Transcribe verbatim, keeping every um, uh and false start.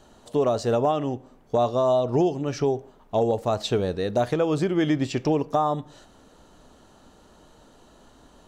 ستو راسې روانو خو هغه روغ نه شو او وفات شوی دی. داخله وزیر ویلي دي چې ټول قام